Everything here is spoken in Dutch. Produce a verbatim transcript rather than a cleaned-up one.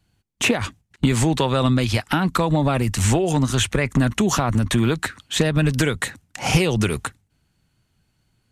Tja, je voelt al wel een beetje aankomen waar dit volgende gesprek naartoe gaat natuurlijk. Ze hebben het druk. Heel druk.